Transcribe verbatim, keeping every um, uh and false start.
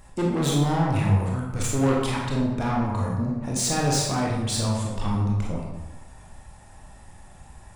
It was long, however, before Captain Baumgarten had satisfied himself upon the point.